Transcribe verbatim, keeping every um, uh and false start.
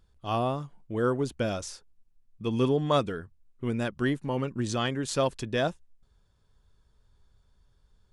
Ah, where was Bess, the little mother who in that brief moment resigned herself to death?